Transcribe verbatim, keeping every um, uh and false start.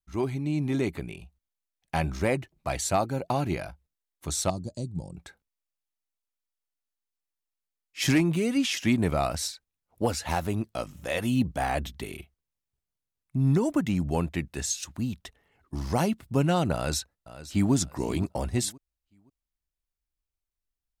Rohini Nilekani, and read by Sagar Arya for Saga Egmont. Sringeri Srinivas was having a very bad day. Nobody wanted the sweet, ripe bananas he was growing on his